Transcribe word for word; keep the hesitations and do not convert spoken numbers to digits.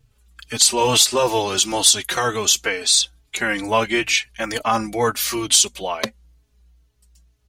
Its lowest level is mostly cargo space, carrying luggage and the onboard food supply.